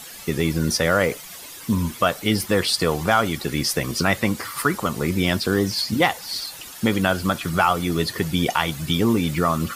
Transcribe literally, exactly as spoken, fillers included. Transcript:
these and say, all right, but is there still value to these things? And I think frequently the answer is yes. Maybe not as much value as could be ideally drawn